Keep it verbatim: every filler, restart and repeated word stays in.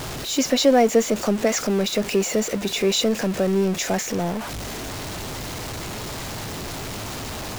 She specializes in complex commercial cases, arbitration, company and trust law.